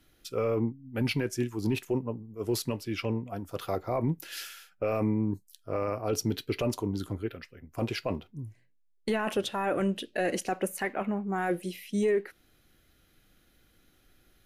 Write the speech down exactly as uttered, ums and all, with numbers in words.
ähm, Menschen erzielt, wo sie nicht wussten, wussten, ob sie schon einen Vertrag haben, ähm, äh, als mit Bestandskunden, die sie konkret ansprechen. Fand ich spannend. Ja, total. Und äh, ich glaube, das zeigt auch nochmal, wie viel